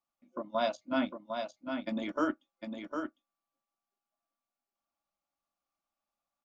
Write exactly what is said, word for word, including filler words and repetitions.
from last night, from last night, and they hurt, and they hurt.